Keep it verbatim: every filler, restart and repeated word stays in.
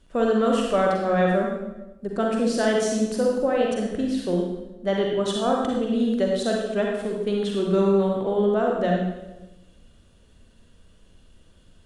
For the most part, however, the countryside seemed so quiet and peaceful that it was hard to believe that such dreadful things were going on all about them.